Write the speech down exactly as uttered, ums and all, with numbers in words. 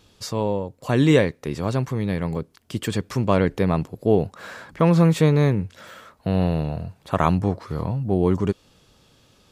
그래서 관리할 때 이제 화장품이나 이런 거 기초 제품 바를 때만 보고 평상시에는 어, 잘 안 보고요. 뭐 얼굴에